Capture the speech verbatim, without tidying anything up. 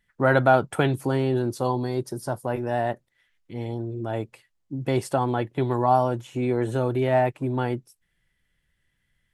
read about twin flames and soulmates and stuff like that. And like based on like numerology or zodiac, you might